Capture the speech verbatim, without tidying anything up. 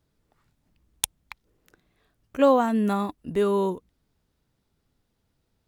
Klo wano beo